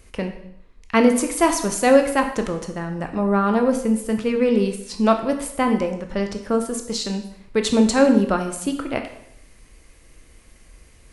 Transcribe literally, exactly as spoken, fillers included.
and its success was so acceptable to them that Morana was instantly released, notwithstanding the political suspicion which Montoni by his secret